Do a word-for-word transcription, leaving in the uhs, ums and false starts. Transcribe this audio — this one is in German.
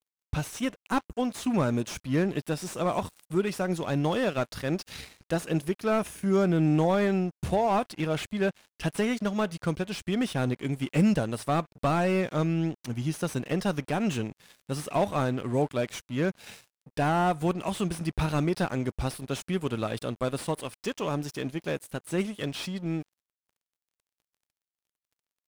passiert ab und zu mal mit Spielen. Das ist aber auch, würde ich sagen, so ein neuerer Trend, dass Entwickler für einen neuen Port ihrer Spiele tatsächlich nochmal die komplette Spielmechanik irgendwie ändern. Das war bei, ähm, wie hieß das denn? Enter the Gungeon. Das ist auch ein Roguelike-Spiel. Da wurden auch so ein bisschen die Parameter angepasst und das Spiel wurde leichter. Und bei The Swords of Ditto haben sich die Entwickler jetzt tatsächlich entschieden,